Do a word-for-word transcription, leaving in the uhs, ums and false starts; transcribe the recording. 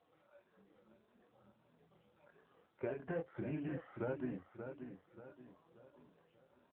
Когда цвели сады, сады, сады,